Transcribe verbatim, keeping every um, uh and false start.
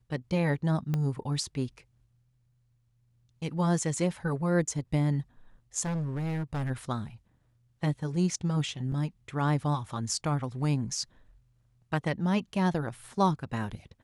but dared not move or speak. It was as if her words had been some rare butterfly, that the least motion might drive off on startled wings, but that might gather a flock about it